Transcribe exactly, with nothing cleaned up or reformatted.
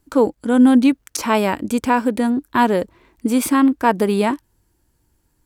खौ रणदीप झाया दिथा होदों आरो जीशान कादरिआ